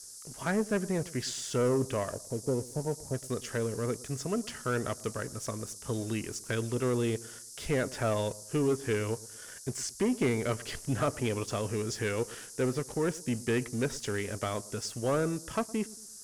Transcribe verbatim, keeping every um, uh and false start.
why does everything have to be so dark? Like, there were several points in the trailer where, like, can someone turn up the brightness on this, please? I literally can't tell who is who. And speaking of not being able to tell who is who, there was, of course, the big mystery about this one puffy